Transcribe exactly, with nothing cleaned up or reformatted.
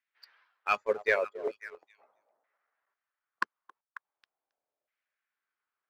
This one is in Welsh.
a fforddiadwy.